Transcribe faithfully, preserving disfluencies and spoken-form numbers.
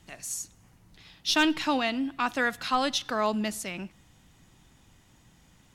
this. Sean Cohen, author of College Girl Missing,